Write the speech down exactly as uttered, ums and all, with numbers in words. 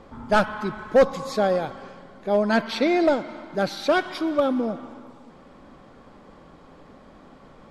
dati poticaja kao načela da sačuvamo